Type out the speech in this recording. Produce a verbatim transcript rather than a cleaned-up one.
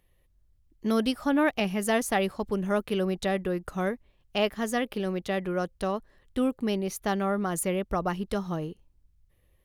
নদীখনৰ এহেজাৰ চাৰি শ পোন্ধৰ কিলোমিটাৰ দৈৰ্ঘ্যৰ এক হাজাৰ কিলোমিটাৰ দূৰত্ব তুৰ্কমেনিস্তানৰ মাজেৰে প্ৰৱাহিত হয়।